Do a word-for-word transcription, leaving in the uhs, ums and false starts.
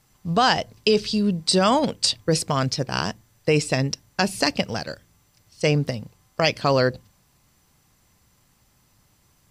But if you don't respond to that, they send a second letter. Same thing, bright colored.